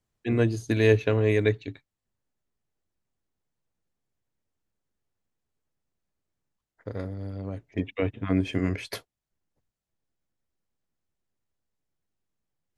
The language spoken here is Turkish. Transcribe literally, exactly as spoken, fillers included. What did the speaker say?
Birinin acısıyla yaşamaya gerek yok. Ha, bak hiç baştan düşünmemiştim.